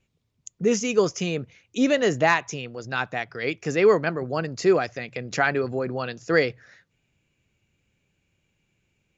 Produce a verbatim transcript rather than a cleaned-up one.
this Eagles team, even as that team, was not that great because they were, remember, one and two, I think, and trying to avoid one and three.